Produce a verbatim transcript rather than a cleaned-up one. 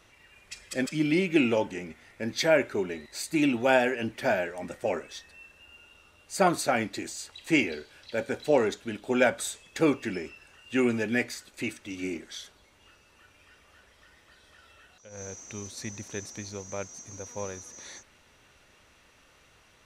And illegal logging and charcoaling still wear and tear on the forest. Some scientists fear that the forest will collapse totally during the next fifty years. Uh, to see different species of birds in the forest.